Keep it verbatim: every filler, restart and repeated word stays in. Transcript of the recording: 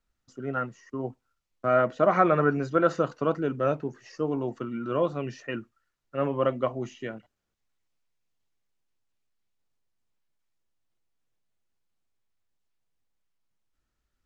مسؤولين عن الشغل. فبصراحة اللي أنا بالنسبة لي أصلا اختلاط للبنات وفي الشغل وفي الدراسة مش حلو، أنا ما برجحوش يعني.